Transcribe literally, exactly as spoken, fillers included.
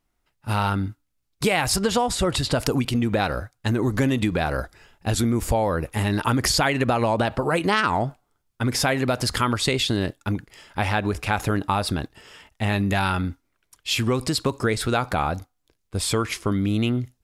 Um, yeah, so there's all sorts of stuff that we can do better and that we're going to do better as we move forward. And I'm excited about all that. But right now, I'm excited about this conversation that I'm, I had with Catherine Osment. And um, she wrote this book, Grace Without God, The Search for Meaning,